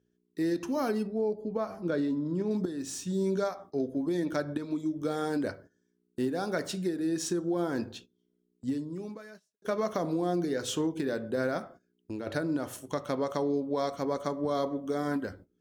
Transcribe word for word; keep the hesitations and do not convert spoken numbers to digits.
etwalibwa okuba nga ye nnyumba esinga okuba enkadde mu Uganda era nga kigereesebwa nti ye nnyumba ya Kabaka Mwanga yasookera ddala nga tannafuuka kabaka w'obwakabaka bwa Buganda.